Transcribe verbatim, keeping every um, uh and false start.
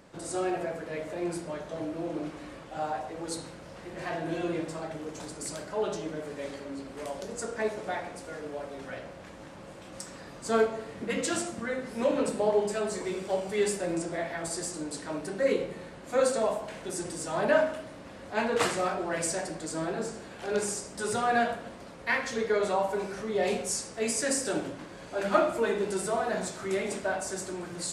The design of Everyday Things by Don Norman, uh, it was it had an earlier title which was The Psychology of Everyday Things as well. But it's a paperback, it's very widely read. So it just, Norman's model tells you the obvious things about how systems come to be. First off, there's a designer, and a design, or a set of designers, and this designer actually goes off and creates a system. And hopefully the designer has created that system with the